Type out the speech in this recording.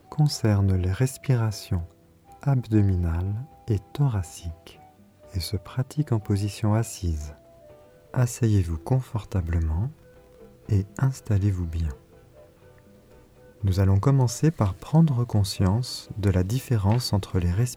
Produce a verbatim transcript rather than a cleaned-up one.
concerne les respirations abdominale et thoracique et se pratique en position assise. Asseyez-vous confortablement et installez-vous bien. Nous allons commencer par prendre conscience de la différence entre les respirations